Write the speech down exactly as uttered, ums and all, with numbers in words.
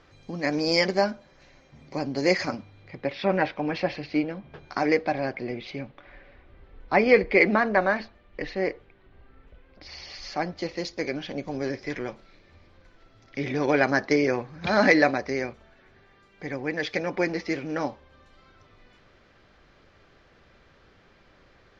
una mierda cuando dejan que personas como ese asesino hable para la televisión. Ahí el que manda más, ese Sánchez este, que no sé ni cómo decirlo. Y luego la Mateo. ¡Ay, la Mateo! Pero bueno, es que no pueden decir no.